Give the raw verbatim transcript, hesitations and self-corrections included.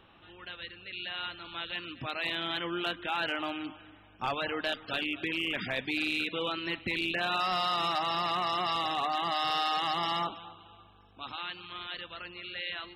കൂടെ വരുന്നില്ല എന്ന് മകൻ പറയാനുള്ള കാരണം അവരുടെ ഖൽബിൽ ഹബീബ് വന്നിട്ടില്ല. മഹാന്മാര് പറഞ്ഞില്ലേ